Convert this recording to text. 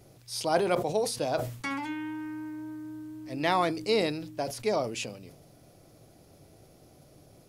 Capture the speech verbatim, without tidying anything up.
slide it up a whole step, and now I'm in that scale I was showing you.